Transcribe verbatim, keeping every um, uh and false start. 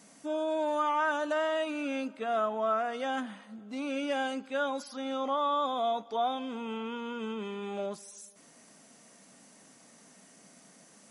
عليك ويهديك صراطا مستقيما.